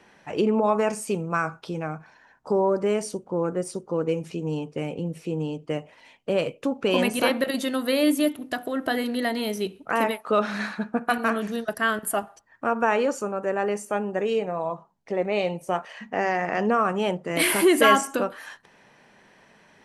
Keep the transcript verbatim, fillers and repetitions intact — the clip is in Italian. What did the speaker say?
Il muoversi in macchina, code su code su code infinite, infinite. E tu Come pensa, direbbero i genovesi, è tutta colpa dei milanesi che ecco, vengono giù in vacanza. vabbè, io sono dell'Alessandrino, Clemenza, eh, no, niente, è pazzesco. Esatto.